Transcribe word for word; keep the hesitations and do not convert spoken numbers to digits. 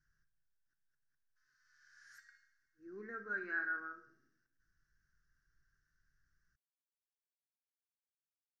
Юля Боярова.